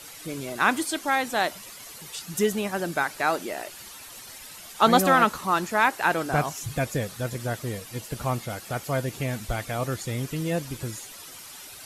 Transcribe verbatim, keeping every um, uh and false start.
opinion. I'm just surprised that Disney hasn't backed out yet. Unless they're on a contract, I don't know. That's that's it. That's exactly it. It's the contract. That's why they can't back out or say anything yet, because